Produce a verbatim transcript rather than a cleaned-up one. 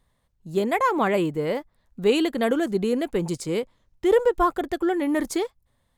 என்னடா மழை இது, வெயிலுக்கு நடுவுல திடீர்னு பெஞ்சுச்சு, திரும்பி பாக்கறதுக்குள்ள நின்னுருச்சு.